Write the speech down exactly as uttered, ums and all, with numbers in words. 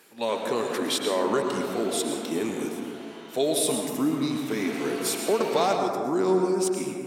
Law Country star Ricky Folsom again with Folsom Fruity Favorites, fortified with real whiskey.